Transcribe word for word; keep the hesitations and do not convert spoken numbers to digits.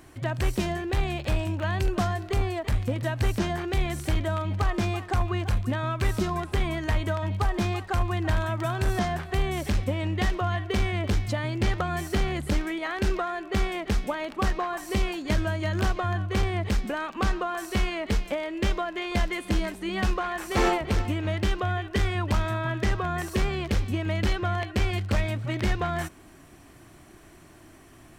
It a fi kill me, England body. It a fi kill me, sit down panic and we now refuse it. Lie down panic and we now run left it. Indian body, Chinese body, Syrian body, white white body, yellow yellow body, black man body. Anybody at the same same body. Give me the body, want the body. Give me the body, crave for the body.